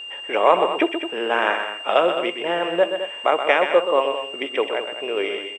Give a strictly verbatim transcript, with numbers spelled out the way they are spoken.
Rõ một chút là ở Việt Nam đó, báo cáo có con vi trùng ăn thịt người